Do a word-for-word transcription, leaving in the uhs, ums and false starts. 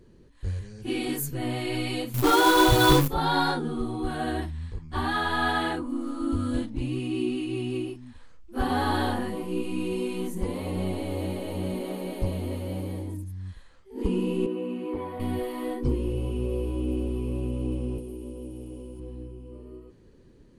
His faithful follower I would be by his hands, lead me.